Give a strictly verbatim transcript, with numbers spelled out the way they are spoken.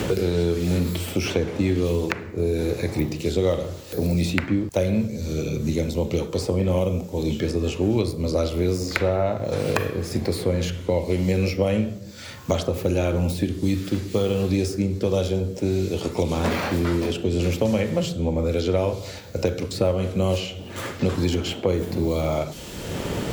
muito suscetível a críticas. Agora, o município tem, digamos, uma preocupação enorme com a limpeza das ruas, mas às vezes já há situações que correm menos bem. Basta falhar um circuito para no dia seguinte toda a gente reclamar que as coisas não estão bem, mas de uma maneira geral, até porque sabem que nós, no que diz respeito à